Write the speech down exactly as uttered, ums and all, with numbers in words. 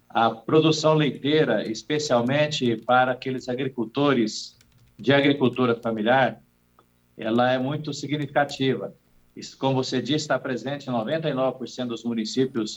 a produção leiteira, especialmente para aqueles agricultores de agricultura familiar, ela é muito significativa. Isso, como você disse, está presente em noventa e nove por cento dos municípios